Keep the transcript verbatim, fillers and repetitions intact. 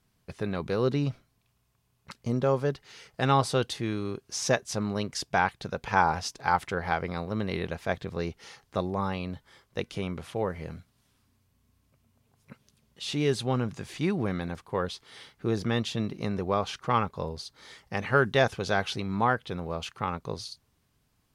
with the nobility in Dovid, and also to set some links back to the past after having eliminated effectively the line that came before him. She is one of the few women, of course, who is mentioned in the Welsh Chronicles, and her death was actually marked in the Welsh Chronicles